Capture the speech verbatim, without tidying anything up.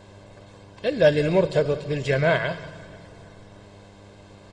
إلا للمرتبط بالجماعة